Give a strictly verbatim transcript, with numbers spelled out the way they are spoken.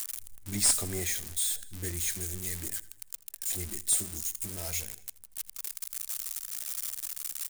Blisko miesiąc byliśmy w niebie, w niebie cudów i marzeń.